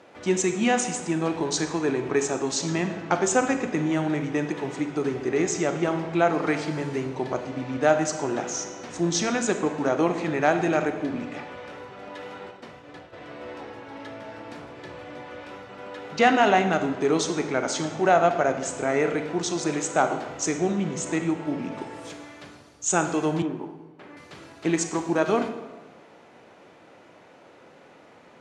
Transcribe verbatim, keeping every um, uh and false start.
quien seguía asistiendo al consejo de la empresa Dosimen, a pesar de que tenía un evidente conflicto de interés y había un claro régimen de incompatibilidades con las funciones de Procurador General de la República. Jan Alain adulteró su declaración jurada para distraer recursos del Estado, según Ministerio Público. Santo Domingo. El exprocurador